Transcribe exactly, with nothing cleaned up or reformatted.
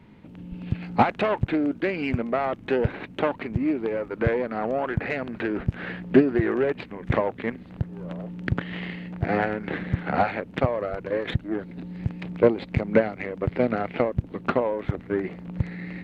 I talked to Dean about uh, talking to you the other day, and I wanted him to do the original talking. And I had thought I'd ask you and Phyllis to come down here, but then I thought because of the